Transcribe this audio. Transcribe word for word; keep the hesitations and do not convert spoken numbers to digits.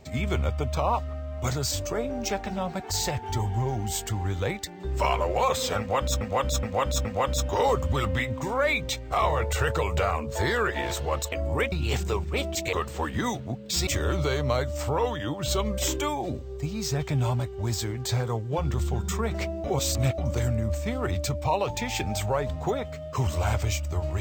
even at the top. But a strange economic sector rose to relate. Follow us, and what's what's what's what's good will be great. Our trickle-down theory is what's ready. If the rich get good for you, sure they might throw you some stew. These economic wizards had a wonderful trick, or snapped their new theory to politicians right quick, who lavished the rich